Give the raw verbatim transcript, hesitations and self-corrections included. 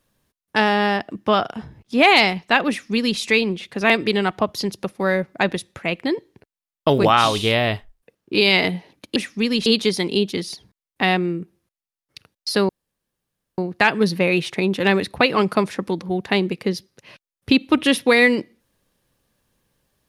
Uh, but yeah, that was really strange because I haven't been in a pub since before I was pregnant. Oh, which, wow, yeah. Yeah, it was really ages and ages. Um, so that was very strange, and I was quite uncomfortable the whole time because people just weren't